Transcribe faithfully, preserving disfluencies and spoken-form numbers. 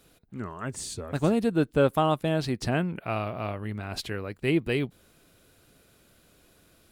No, that sucks. Like when they did the, the Final Fantasy X uh, uh, remaster, like they they